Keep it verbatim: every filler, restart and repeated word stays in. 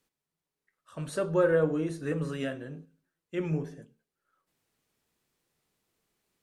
Xemsa n warraw-is d imeẓyanen i mmuten.